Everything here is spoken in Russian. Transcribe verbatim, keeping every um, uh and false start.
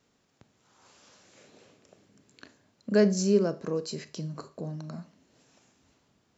годзилла против кинг конга